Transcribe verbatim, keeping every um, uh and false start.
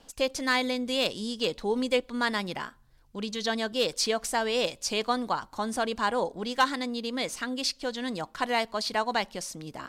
스테튼 아일랜드의 이익에 도움이 될 뿐만 아니라 우리 주저녁의 지역사회의 재건과 건설이 바로 우리가 하는 일임을 상기시켜주는 역할을 할 것이라고 밝혔습니다.